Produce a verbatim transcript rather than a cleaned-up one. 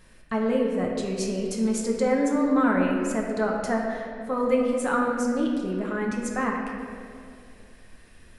"I leave that duty to Mister Denzil Murray," said the doctor, folding his arms neatly behind his back.